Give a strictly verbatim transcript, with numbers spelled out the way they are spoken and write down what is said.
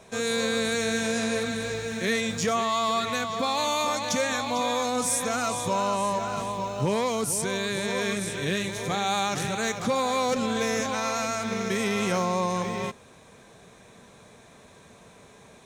ای جان پاک مصطفی حسین، ای فخر کل انبیا.